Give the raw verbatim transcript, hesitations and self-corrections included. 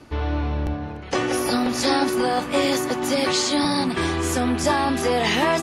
Sometimes love is addiction, sometimes it hurts.